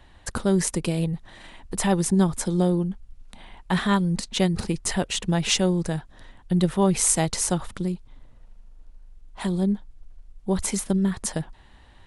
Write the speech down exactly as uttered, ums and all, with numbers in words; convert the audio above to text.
It closed again, but I was not alone. A hand gently touched my shoulder, and a voice said softly, "Helen, what is the matter?"